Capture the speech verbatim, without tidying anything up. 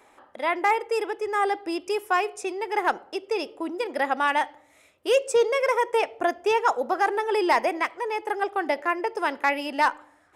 രണ്ടായിരത്തി ഇരുപത്തിനാല് P T five ചിഹ്നഗ്രഹം ഇത്തിരി കുഞ്ഞൻ ഗ്രഹമാണ്. ഈ ചിഹ്നഗ്രഹത്തെ പ്രത്യേക ഉപകരണങ്ങളില്ലാതെ നഗ്നനേത്രങ്ങൾ കൊണ്ട് കണ്ടെത്തുവാൻ കഴിയില്ല.